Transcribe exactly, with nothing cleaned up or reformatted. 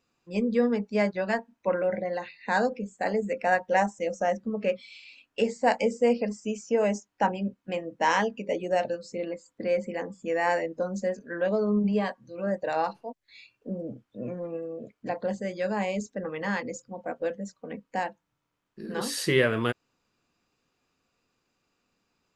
También yo metí a yoga por lo relajado que sales de cada clase, o sea, es como que esa, ese ejercicio es también mental, que te ayuda a reducir el estrés y la ansiedad. Entonces, luego de un día duro de trabajo, mm, mm, la clase de yoga es fenomenal, es como para poder desconectar, ¿no? Sí, además